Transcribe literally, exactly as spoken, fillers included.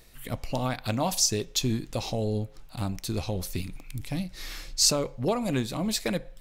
apply an offset to the whole um, to the whole thing. Okay, so what I'm going to do is I'm just going to